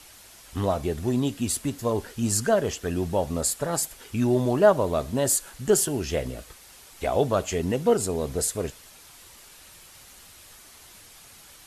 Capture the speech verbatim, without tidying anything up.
Младият войник изпитвал изгаряща любовна страст и умолявал Агнес да се оженят. Тя обаче не бързала да свърши